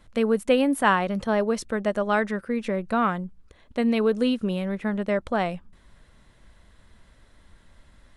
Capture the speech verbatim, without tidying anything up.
They would stay inside until I whispered that the larger creature had gone. Then they would leave me and return to their play.